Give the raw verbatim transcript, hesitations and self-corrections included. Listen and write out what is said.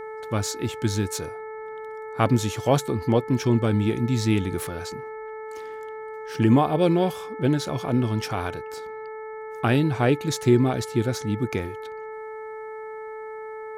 was ich besitze, haben sich Rost und Motten schon bei mir in die Seele gefressen. Schlimmer aber noch, wenn es auch anderen schadet. Ein heikles Thema ist hier das liebe Geld.